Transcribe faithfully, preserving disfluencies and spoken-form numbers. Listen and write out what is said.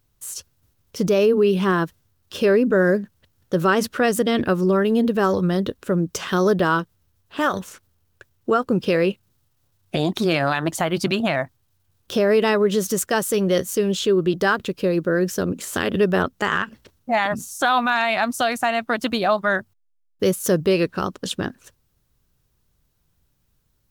Today we have Carrie Berg, the Vice President of Learning and Development from Teladoc Health. Welcome, Carrie. Thank you. I'm excited to be here. Carrie and I were just discussing that soon she will be Doctor Carrie Berg, so I'm excited about that. Yes, so am I. I'm so excited for it to be over. It's a big accomplishment.